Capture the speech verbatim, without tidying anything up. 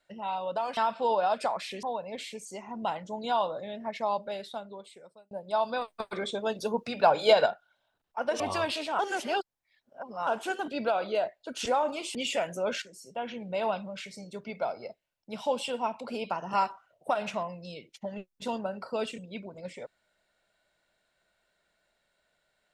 一下，我当时新加坡我要找实习，我那个实习还蛮重要的，因为它是要被算作学分的，你要没有这个学分，你最后毕不了业的啊。但是就业市场真的没有啊，真的毕不了业，就只要你你选择实习，但是你没有完成实习，你就毕不了业。你后续的话不可以把它换成你重修一门科去弥补那个学分。